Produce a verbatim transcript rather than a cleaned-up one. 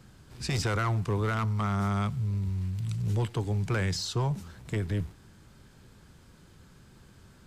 Sì, sarà un programma mh, molto complesso che